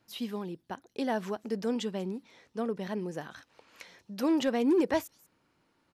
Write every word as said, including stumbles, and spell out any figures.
suivant les pas et la voix de Don Giovanni dans l'opéra de Mozart. Don Giovanni n'est pas